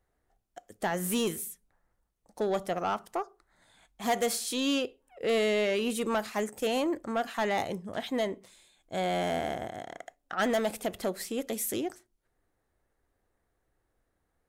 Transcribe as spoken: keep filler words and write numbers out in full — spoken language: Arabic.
تعزيز قوة الرابطة. هذا الشيء يجي بمرحلتين، مرحلة إنه إحنا عنا مكتب توثيق يصير،